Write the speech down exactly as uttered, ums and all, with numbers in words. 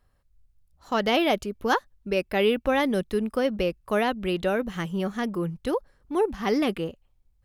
সদায় ৰাতিপুৱা বেকাৰীৰ পৰা নতুনকৈ বে'ক কৰা ব্ৰেডৰ ভাহি অহা গোন্ধটো মোৰ ভাল লাগে।